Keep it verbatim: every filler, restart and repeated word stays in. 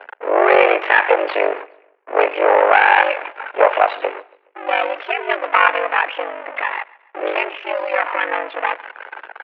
really tap into with your uh, your philosophy. Yeah, you can't heal the body without healing the gut. You can't heal your hormones without